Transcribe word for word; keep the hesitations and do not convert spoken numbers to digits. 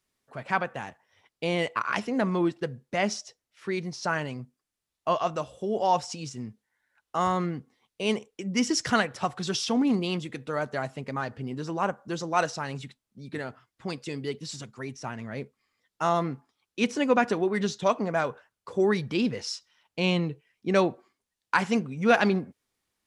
quick. How about that? And I think the most, the best free agent signing of, of the whole offseason. Um, and this is kind of tough because there's so many names you could throw out there. I think, in my opinion, there's a lot of, there's a lot of signings you could, you can uh, point to and be like, this is a great signing, right? Um, it's going to go back to what we were just talking about, Corey Davis. And, you know, I think you, I mean,